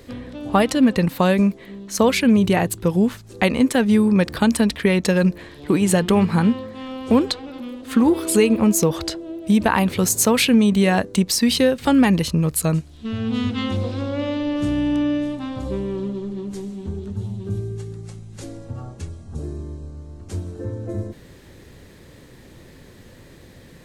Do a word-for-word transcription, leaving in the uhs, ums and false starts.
Heute mit den Folgen Social Media als Beruf, ein Interview mit Content-Creatorin Luisa Domhan und Fluch, Segen und Sucht. Wie beeinflusst Social Media die Psyche von männlichen Nutzern?